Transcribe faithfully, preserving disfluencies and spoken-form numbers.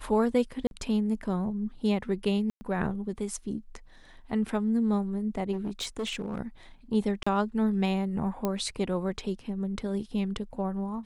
Before they could obtain the comb, he had regained the ground with his feet, and from the moment that he reached the shore, neither dog nor man nor horse could overtake him until he came to Cornwall.